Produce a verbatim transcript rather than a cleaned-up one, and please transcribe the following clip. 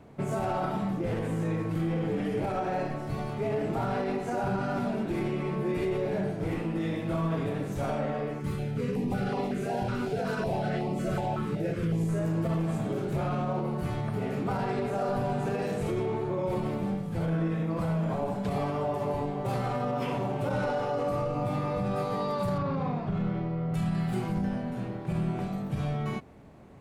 Jetzt sind wir bereit, gemeinsam gehen wir in die neue Zeit. Gemeinsam, gemeinsam, wir müssen uns nur trauen. Gemeinsam unsere Zukunft können wir neu aufbauen.